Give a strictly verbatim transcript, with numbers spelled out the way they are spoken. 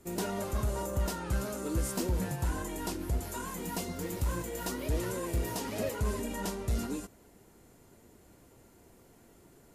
Well, let's do it.